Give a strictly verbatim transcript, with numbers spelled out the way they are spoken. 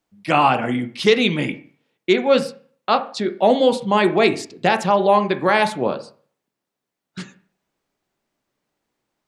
God, are you kidding me? It was up to almost my waist. That's how long the grass was.